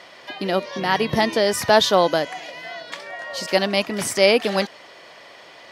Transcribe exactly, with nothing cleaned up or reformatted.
You know, Maddie Penta is special, but she's going to make a mistake. And when